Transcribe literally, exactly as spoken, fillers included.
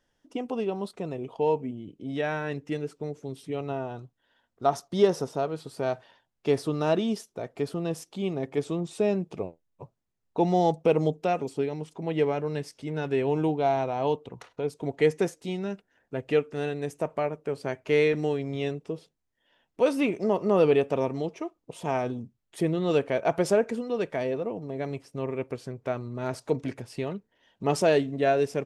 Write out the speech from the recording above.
Tiempo, digamos que en el hobby y ya entiendes cómo funcionan las piezas, ¿sabes? O sea, que es una arista, que es una esquina, que es un centro, cómo permutarlos, o digamos, cómo llevar una esquina de un lugar a otro. ¿Sabes? Como que esta esquina la quiero tener en esta parte, o sea, qué movimientos. Pues di- no, no debería tardar mucho. O sea, el- siendo uno de a pesar de que es un dodecaedro, Megamix no representa más complicación, más allá de ser